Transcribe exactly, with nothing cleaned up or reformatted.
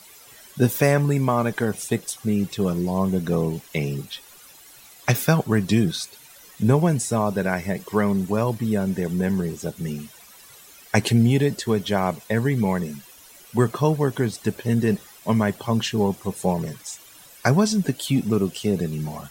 The family moniker fixed me to a long-ago age. I felt reduced. No one saw that I had grown well beyond their memories of me. I commuted to a job every morning, where coworkers depended on my punctual performance. I wasn't the cute little kid anymore.